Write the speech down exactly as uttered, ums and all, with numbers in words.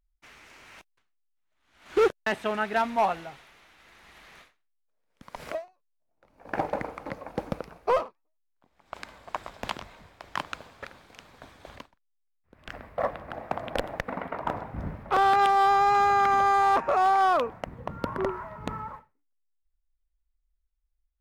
Adesso è una gran molla.